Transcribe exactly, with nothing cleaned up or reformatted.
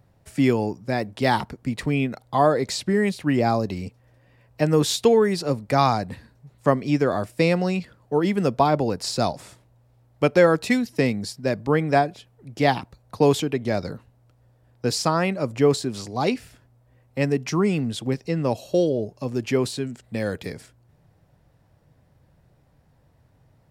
feel that gap between our experienced reality and those stories of God from either our family or even the Bible itself. But there are two things that bring that gap closer together: the sign of Joseph's life and the dreams within the whole of the Joseph narrative.